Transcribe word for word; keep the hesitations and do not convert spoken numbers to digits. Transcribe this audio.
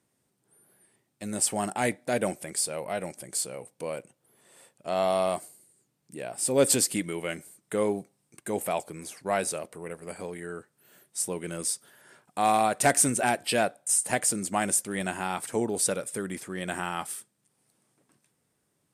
in this one? I, I don't think so. I don't think so. But, uh, yeah. So let's just keep moving. Go, go Falcons. Rise up, or whatever the hell your slogan is. Uh, Texans at Jets. Texans minus three and a half. Total set at thirty-three and a half.